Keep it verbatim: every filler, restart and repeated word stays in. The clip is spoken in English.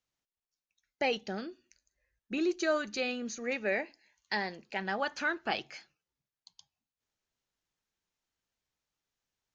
Peyton, Billie Joe James River, and Kanawha Turnpike.